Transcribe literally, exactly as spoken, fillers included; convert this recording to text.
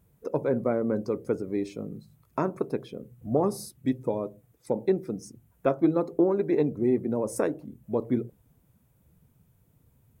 of environmental preservation and protection must be taught from infancy. That will not only be engraved in our psyche, but will